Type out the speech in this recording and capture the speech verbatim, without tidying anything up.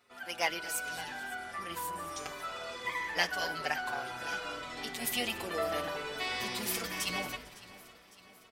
Regali respiro, un rifugio, la tua ombra accoglie, i tuoi fiori colorano, i tuoi frutti nutrono.